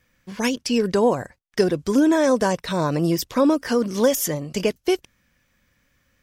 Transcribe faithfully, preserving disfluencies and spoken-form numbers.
right to your door. Go to Blue Nile dot com and use promo code LISTEN to get fifty